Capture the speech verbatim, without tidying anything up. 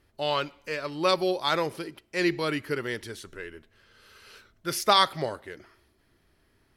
on a level I don't think anybody could have anticipated. The stock market.